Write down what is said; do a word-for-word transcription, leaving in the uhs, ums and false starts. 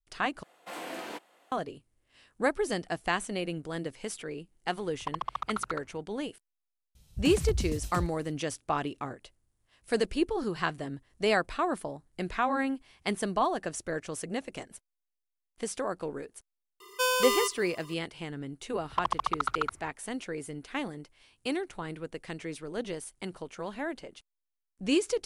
Thai quality represent a fascinating blend of history, evolution, and spiritual belief. These tattoos are more than just body art. For the people who have them, they are powerful, empowering, and symbolic of spiritual significance. Historical roots. The history of Viet Hanam Tua Ha tattoos dates back centuries in Thailand, intertwined with the country's religious and cultural heritage. These tattoos